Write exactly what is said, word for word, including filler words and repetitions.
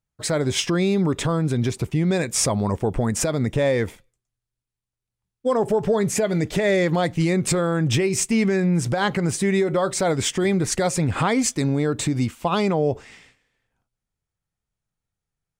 Side of the stream returns in just a few minutes on one oh four point seven The Cave. one oh four point seven The Cave, Mike the Intern, Jay Stevens back in the studio, Dark Side of the Stream, discussing Heist, and we are to the final